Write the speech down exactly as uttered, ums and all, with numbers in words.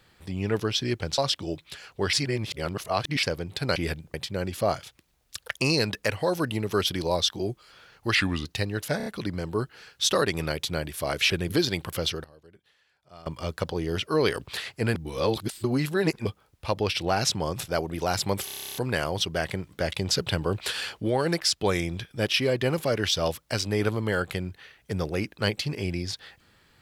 the University of Pennsylvania Law School, where she stayed in from nineteen eighty-seven to nineteen ninety-five, and at Harvard University Law School, where she was a tenured faculty member starting in nineteen ninety-five. She had been a visiting professor at Harvard um, a couple of years earlier. In a well, we've written published last month, that would be last month from now, so back in back in September, Warren explained that she identified herself as Native American in the late nineteen eighties